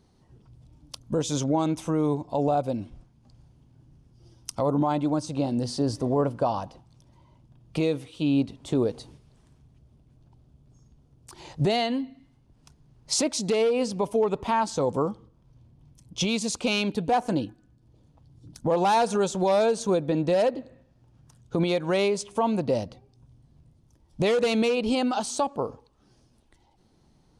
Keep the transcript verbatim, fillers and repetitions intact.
verses one through eleven. I would remind you once again, this is the Word of God. Give heed to it. Then, six days before the Passover, Jesus came to Bethany, where Lazarus was, who had been dead, whom he had raised from the dead. There they made him a supper.